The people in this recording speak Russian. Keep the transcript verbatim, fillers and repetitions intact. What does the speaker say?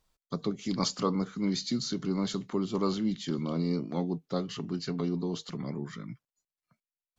Потоки иностранных инвестиций приносят пользу развитию, но они могут также быть обоюдоострым оружием.